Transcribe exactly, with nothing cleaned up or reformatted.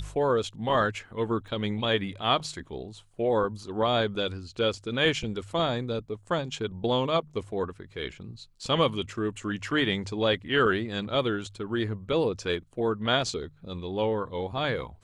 forest march, overcoming mighty obstacles, Forbes arrived at his destination to find that the French had blown up the fortifications, some of the troops retreating to Lake Erie and others to rehabilitate Fort Massac on the lower Ohio.